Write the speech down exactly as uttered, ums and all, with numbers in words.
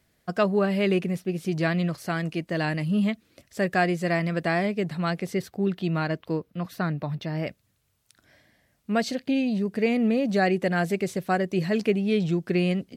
धमाका हुआ है, लेकिन इसमें किसी जानी नुकसान की इत्तला नहीं है। सरकारी ज़राए ने बताया है कि धमाके से स्कूल की इमारत को नुकसान पहुंचा है। मशरक़ी यूक्रेन में जारी तनाज़े के सिफारती हल के लिए यूक्रेन